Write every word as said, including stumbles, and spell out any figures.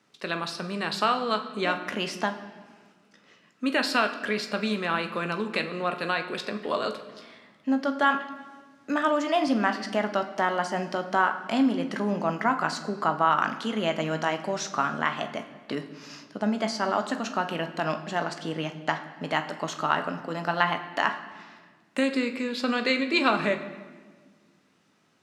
Telemassa minä Salla ja Krista. Mitä sä oot, Krista, viime aikoina lukenut nuorten aikuisten puolelta? No tota, mä haluaisin ensimmäiseksi kertoa tällaisen tota, Emily Trunkon Rakas kuka vaan, kirjeitä, joita ei koskaan lähetetty. Tota, mites Salla, ootko sä koskaan kirjoittanut sellaista kirjettä, mitä et ole koskaan aikonut kuitenkaan lähettää? Täytyy kyllä sanoa, että ei nyt ihan he.